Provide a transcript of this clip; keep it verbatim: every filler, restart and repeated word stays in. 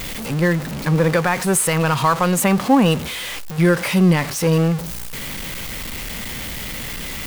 you're, I'm going to go back to the same, I'm going to harp on the same point. You're connecting